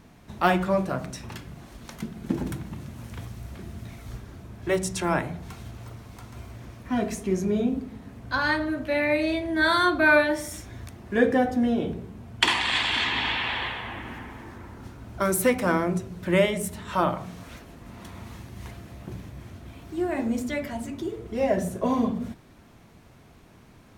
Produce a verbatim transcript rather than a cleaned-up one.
Eye contact. Let's try. Hi, excuse me. I'm very nervous. Look at me. And second, praised her. You are Mister Kazuki? Yes. Oh.